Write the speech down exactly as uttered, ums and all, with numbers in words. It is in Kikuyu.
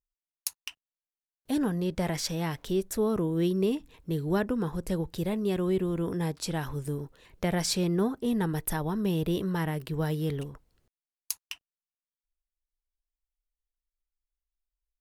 Ĩno nĩ ndaraca yakĩtwo rũĩ-inĩ nĩguo andũ mahote gũkĩrania rũĩ rũrũ na njĩra hũthũ. Ndaraca ĩno ĩna matawa merĩ ma rangi wa yellow.